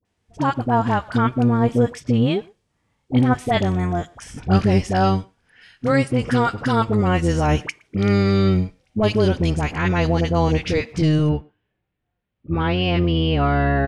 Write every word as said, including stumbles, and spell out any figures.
talk about how compromise looks to you and how settling looks. Okay, so for instance, com- compromise is like, mm, like little things like I might want to go on a trip to Miami or